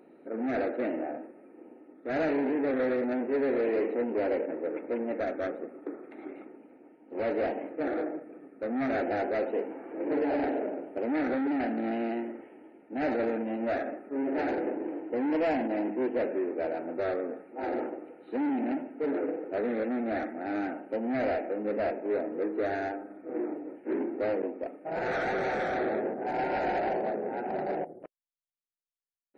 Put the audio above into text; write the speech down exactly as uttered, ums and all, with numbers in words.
ဘုရားလည်းကျင့်လာဒါလည်းဒီလိုလိုနဲ့ဒီလိုလိုရှင်းပြတဲ့ခါကျတော့သိမြတ်တာပါဖြစ်ဘာကြလဲဘုရားကဒါပါဖြစ်ဘုရားဘုရားနဲ့နားဘယ်လိုမြင်ရဘုရားဘုရားနဲ့သိချက်ပြီးကြတာမတော်ဘူးရှင်းနေဒါပေမဲ့လည်းညမှာဘုရားကဘုရားပြောအောင်လုပ်ကြတယ်ဟုတ်ကဲ့